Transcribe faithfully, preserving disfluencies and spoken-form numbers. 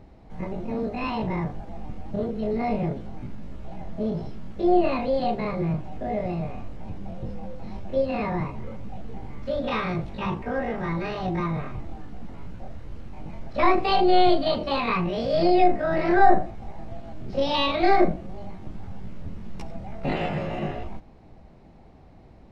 aby som mu zajebal. Húdim nožom. Ty špina vyjebaná, skurvená. Špinavá. Cigánska kurva najebaná. Čo te nejde teraz? Vidíš ju kurvu? Čiernu?